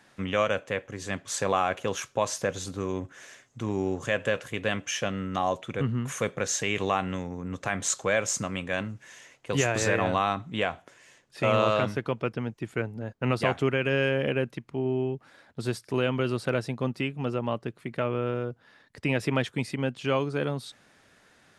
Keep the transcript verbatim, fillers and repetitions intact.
Melhor até, por exemplo, sei lá, aqueles pósteres do, do Red Dead Redemption na altura que Uhum. foi para sair lá no, no Times Square, se não me engano, que eles Yeah, yeah, puseram yeah. lá. Yeah. Sim, o alcance é completamente diferente, né? A nossa Yeah. altura era, era tipo, não sei se te lembras ou se era assim contigo, mas a malta que ficava, que tinha assim mais conhecimento de jogos eram